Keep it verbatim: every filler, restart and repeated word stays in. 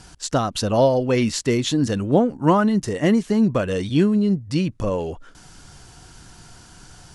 stops at all way stations, and won't run into anything but a Union Depot.